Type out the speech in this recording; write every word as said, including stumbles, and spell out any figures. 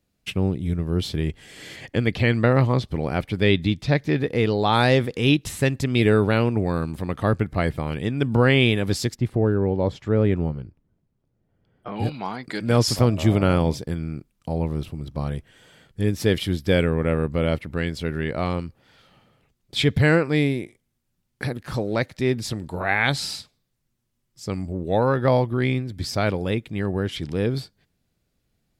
University and the Canberra Hospital after they detected a live eight centimeter roundworm from a carpet python in the brain of a sixty-four-year-old Australian woman. Oh, my goodness. They also found juveniles in all over this woman's body. They didn't say if she was dead or whatever, but after brain surgery. Um, she apparently had collected some grass, some warrigal greens beside a lake near where she lives.